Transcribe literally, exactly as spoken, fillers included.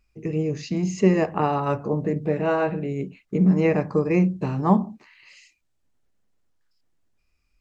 riuscisse a contemperarli in maniera corretta, no?